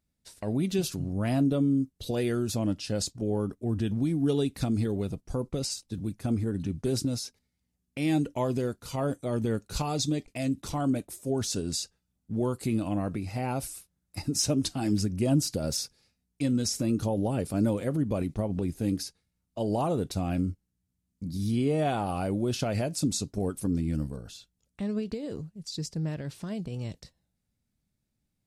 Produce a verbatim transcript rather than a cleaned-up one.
Are we just random players on a chessboard, or did we really come here with a purpose? Did we come here to do business? And are there car- are there cosmic and karmic forces working on our behalf and sometimes against us in this thing called life? I know everybody probably thinks a lot of the time, yeah, I wish I had some support from the universe. And we do. It's just a matter of finding it.